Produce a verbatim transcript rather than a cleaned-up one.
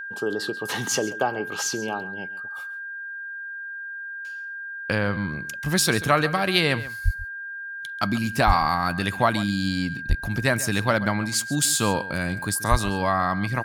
delle sue potenzialità nei prossimi anni, ecco. Um, professore, tra le varie abilità delle quali, le competenze delle quali abbiamo discusso, eh, in questo caso a microfono